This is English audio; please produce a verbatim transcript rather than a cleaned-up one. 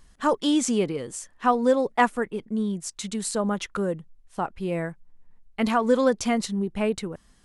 How easy it is, how little effort it needs to do so much good, thought Pierre, and how little attention we pay to it.